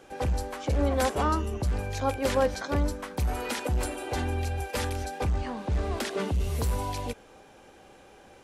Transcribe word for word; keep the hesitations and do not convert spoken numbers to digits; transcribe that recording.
Schick mir noch an. Ich hab ihr wollt rein.